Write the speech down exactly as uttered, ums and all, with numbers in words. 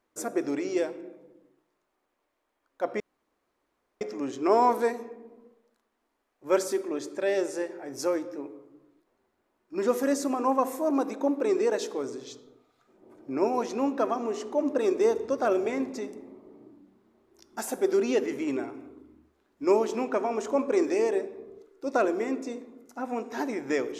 Sabedoria, capítulos nove, versículos treze a dezoito, nos oferece uma nova forma de compreender as coisas. Nós nunca vamos compreender totalmente a sabedoria divina. Nós nunca vamos compreender totalmente a vontade de Deus.